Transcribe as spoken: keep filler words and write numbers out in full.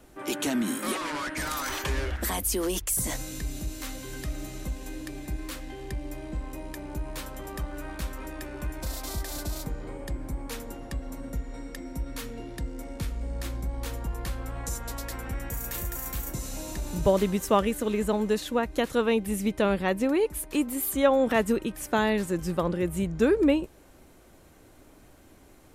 et Camille. Radio X. Bon début de soirée sur les ondes de choix quatre-vingt-dix-huit point un Radio X, édition Radio X-Files du vendredi deux mai.